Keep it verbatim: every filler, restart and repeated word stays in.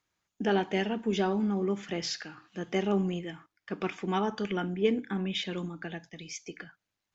De la terra pujava una olor fresca, de terra humida, que perfumava tot l'ambient amb eixa aroma característica.